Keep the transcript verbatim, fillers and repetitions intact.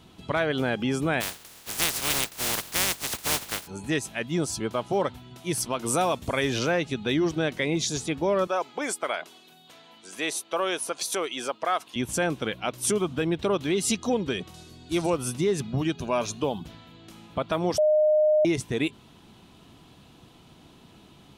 Правильная объездная. Здесь вы не курт. Здесь один светофор, и с вокзала проезжаете до южной оконечности города быстро. Здесь строится все, и заправки, и центры. Отсюда до метро две секунды. И вот здесь будет ваш дом. Потому что есть ре...